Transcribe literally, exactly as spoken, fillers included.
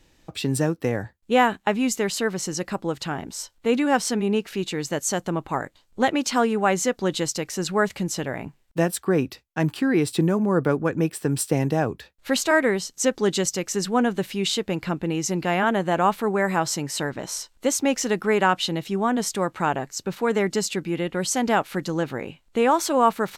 options out there. Yeah, I've used their services a couple of times. They do have some unique features that set them apart. Let me tell you why Zip Logistics is worth considering. That's great. I'm curious to know more about what makes them stand out. For starters, Zip Logistics is one of the few shipping companies in Guyana that offer warehousing service. This makes it a great option if you want to store products before they're distributed or sent out for delivery. They also offer